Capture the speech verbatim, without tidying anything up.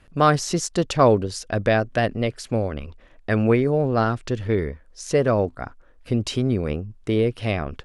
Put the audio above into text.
My sister told us about that next morning, and we all laughed at her," said Olga, continuing the account.